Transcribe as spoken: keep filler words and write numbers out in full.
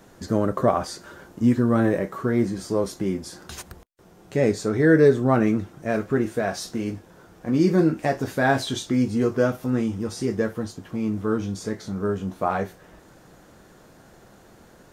is going across. You can run it at crazy slow speeds. Okay, so here it is running at a pretty fast speed. I mean, even at the faster speeds, you'll definitely you'll see a difference between version six and version five.